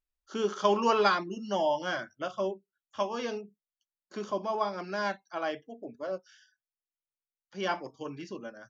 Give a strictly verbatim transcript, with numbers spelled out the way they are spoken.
คือเขาลวนลามรุ่นน้องอ่ะแล้วเขาเขาก็ยังคือเขามาวางอำนาจอะไรพวกผมก็พยายามอดทนที่สุดแล้วนะ